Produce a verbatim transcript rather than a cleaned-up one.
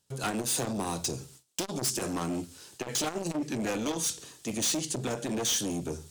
eine Fermate. Du bist der Mann. Der Klang hängt in der Luft, die Geschichte bleibt in der Schwebe.